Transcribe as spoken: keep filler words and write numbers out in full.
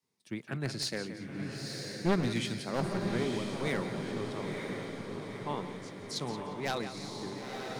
three unnecessary degrees. Real musicians are often very well aware of those palms, so in reality,